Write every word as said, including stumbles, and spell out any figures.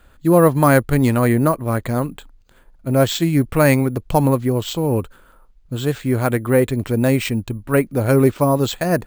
You are of my opinion, are you not, Viscount? And I see you playing with the pommel of your sword, as if you had a great inclination to break the Holy Father's head."